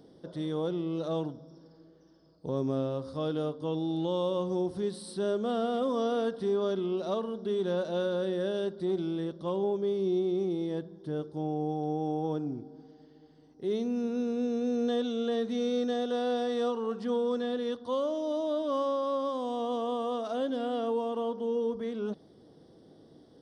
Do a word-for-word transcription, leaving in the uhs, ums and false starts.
والأرض وما خلق الله في السماوات والأرض لآيات لقوم يتقون إن الذين لا يرجون لقاءنا ورضوا بالحق